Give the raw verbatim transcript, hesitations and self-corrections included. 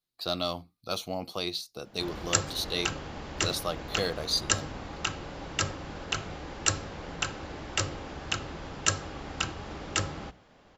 Because I know that's one place that they would love to stay. That's like paradise to them.